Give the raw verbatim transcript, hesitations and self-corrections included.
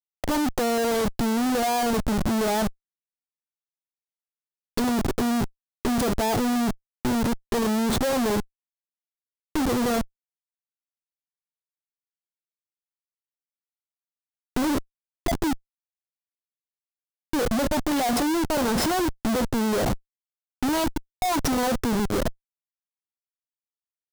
punto de tu vida definitiva insertar un sueño. Recopilación de información de tu vida, no es sino de tu vida.